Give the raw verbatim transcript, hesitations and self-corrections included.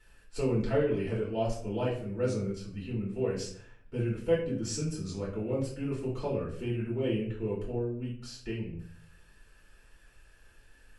So entirely had it lost the life and resonance of the human voice that it affected the senses like a once beautiful color faded away into a poor, weak sting.